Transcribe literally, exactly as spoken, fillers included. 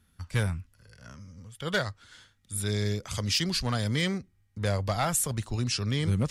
כן. אז אתה יודע, זה חמישים ושמונה ימים, ב-ארבעה עשר ביקורים שונים. זה באמת